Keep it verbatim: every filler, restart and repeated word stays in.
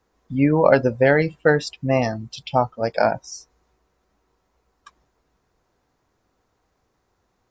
You are the very first man to talk like us.